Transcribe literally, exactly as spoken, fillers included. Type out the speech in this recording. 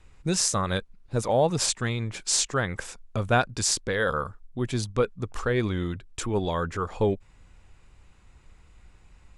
This sonnet has all the strange strength of that despair which is but the prelude to a larger hope.